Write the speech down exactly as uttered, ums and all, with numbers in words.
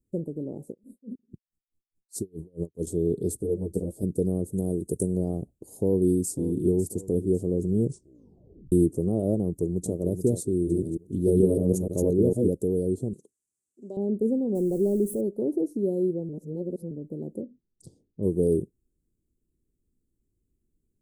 gente que lo hace. Sí, bueno, pues eh, espero encontrar gente, ¿no? Al final que tenga hobbies y, y gustos parecidos a los míos. Y pues nada, Dana, pues muchas gracias y, y ya llevaremos a cabo el viaje, ya te voy avisando. Va, empiezan a mandar la lista de cosas y ahí vamos, mira que presentarte la T. Ok.